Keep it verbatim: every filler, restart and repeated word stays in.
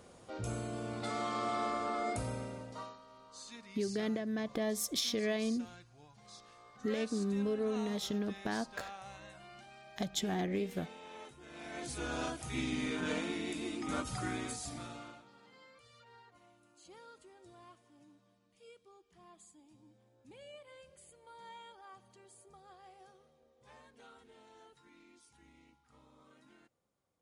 Uganda Matters Shrine, Lake Mburu National Park, Achua River. There's a feeling of Christmas. Children laughing, people passing, meeting smile after smile, and on every street corner.